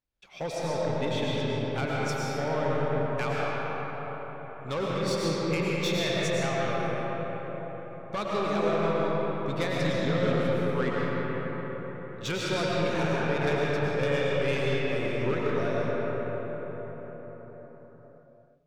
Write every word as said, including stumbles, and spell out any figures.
Hostile conditions out of this foreign outlet. Nobody stood any chance out there. Buckley, however, began to yearn for freedom, just like he had been able to bear being a bricklayer.